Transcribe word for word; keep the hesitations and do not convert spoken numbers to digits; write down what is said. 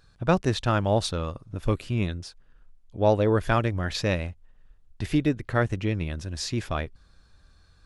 About this time also, the Phocians, while they were founding Marseille, defeated the Carthaginians in a sea fight.